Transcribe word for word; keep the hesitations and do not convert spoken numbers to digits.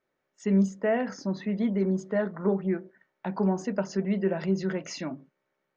Ces mystères sont suivis des mystères glorieux, à commencer par celui de la résurrection.